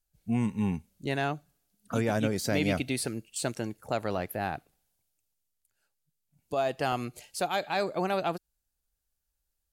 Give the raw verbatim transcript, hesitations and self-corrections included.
Mm-mm. You know? Oh, yeah, I know you, what you're saying. Maybe yeah. you could do some something clever like that. But um, so I, I when I, I was